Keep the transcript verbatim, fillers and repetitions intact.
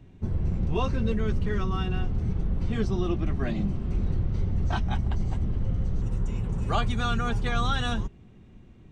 Welcome to North Carolina. Here's a little bit of rain. Rocky Mount, North Carolina.